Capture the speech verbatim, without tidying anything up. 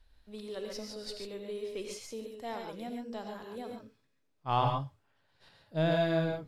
vila liksom så skulle bli frisk till tävlingen den helgen. Ja. Eh,